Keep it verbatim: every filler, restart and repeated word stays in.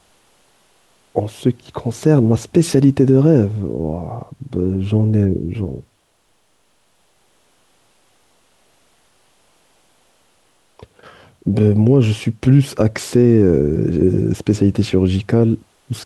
En ce qui concerne ma spécialité de rêve, ouah, ben, j'en ai, j'en- ben, moi je suis plus axé euh, spécialité chirurgicale, tout ce